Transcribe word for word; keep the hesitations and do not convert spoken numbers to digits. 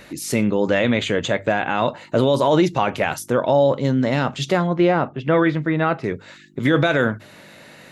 single day. Make sure to check that out, as well as all these podcasts. They're all in the app. Just download the app. There's no reason for you not to. If you're better